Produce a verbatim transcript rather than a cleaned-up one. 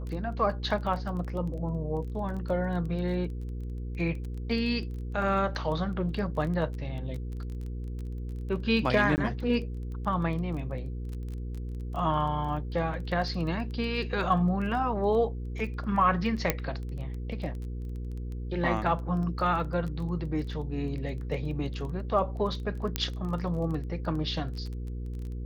होती है ना, तो अच्छा खासा मतलब वो वो तो अर्न कर रहे हैं अभी एट्टी थाउजेंड उनके बन जाते हैं लाइक, क्योंकि क्या है महीने ना में। कि हाँ महीने में भाई। आ, क्या क्या सीन है कि अमूल ना वो एक मार्जिन सेट करती है, ठीक है, कि लाइक हाँ। आप उनका अगर दूध बेचोगे लाइक दही बेचोगे तो आपको उस पे कुछ मतलब वो मिलते हैं कमीशंस।